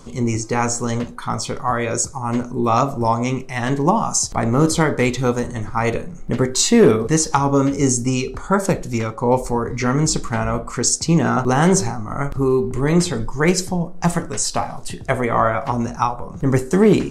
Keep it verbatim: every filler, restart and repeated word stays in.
in these dazzling concert arias on love, longing, and loss by Mozart, Beethoven, and Haydn. Number two, this album is the perfect vehicle for German soprano Christina Landshammer, who brings her graceful, effortless style to every aria on the album. Number three,